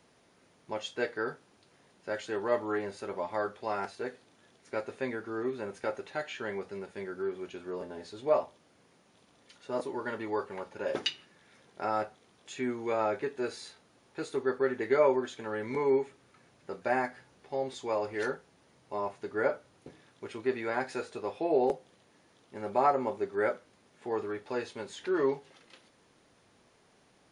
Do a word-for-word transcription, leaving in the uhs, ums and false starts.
much thicker. It's actually a rubbery instead of a hard plastic. It's got the finger grooves, and it's got the texturing within the finger grooves, which is really nice as well. So that's what we're going to be working with today. Uh, to uh, get this pistol grip ready to go, we're just going to remove the back palm swell here off the grip, which will give you access to the hole in the bottom of the grip for the replacement screw